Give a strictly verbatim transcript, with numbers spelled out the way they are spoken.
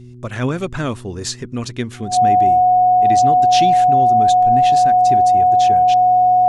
But however powerful this hypnotic influence may be, it is not the chief nor the most pernicious activity of the Church.